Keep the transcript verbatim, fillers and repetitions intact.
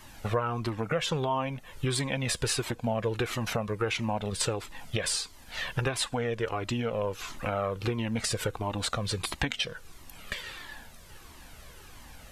around the regression line using any specific model different from regression model itself? Yes. And that's where the idea of uh, linear mixed effect models comes into the picture.